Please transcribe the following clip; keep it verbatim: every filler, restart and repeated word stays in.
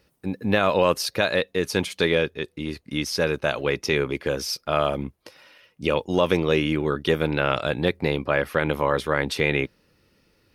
No, well, it's it's interesting. It, you you said it that way too, because um, you know, lovingly, you were given a, a nickname by a friend of ours, Ryan Cheney.